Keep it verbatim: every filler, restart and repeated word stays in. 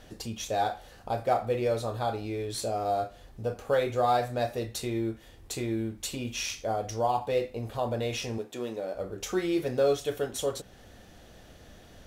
to teach that. I've got videos on how to use uh, the pray drive method to to teach uh, drop it in combination with doing a, a retrieve and those different sorts of